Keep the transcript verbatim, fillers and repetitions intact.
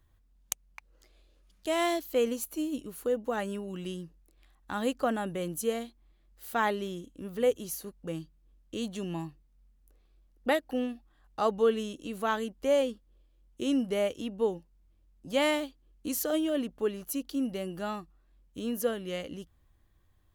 Kɛ felisti ifue bwanyi wuli Henri Konan-Bendiɛ fali mvlé isukpɛ ijumɔ. Kpɛkun ɔboli ivoirité indɛ ibo yɛ isonyoli politique indɛngän inzɔliɛ li